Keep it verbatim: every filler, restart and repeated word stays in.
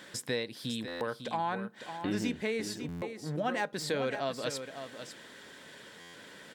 that he that worked he on. Worked on. Mm-hmm. Lizzie Pace, Lizzie Pace one episode, one episode of a. Of a